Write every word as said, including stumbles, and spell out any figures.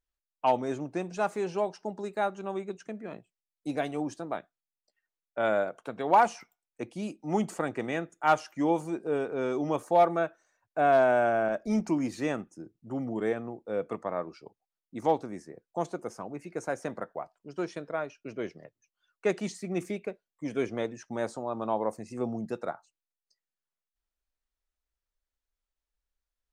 Ao mesmo tempo, já fez jogos complicados na Liga dos Campeões. E ganhou-os também. Uh, portanto, eu acho, aqui, muito francamente, acho que houve uh, uh, uma forma uh, inteligente do Moreno uh, preparar o jogo. E volto a dizer, constatação, o Benfica sai sempre a quatro. Os dois centrais, os dois médios. O que é que isto significa? Que os dois médios começam a manobra ofensiva muito atrás.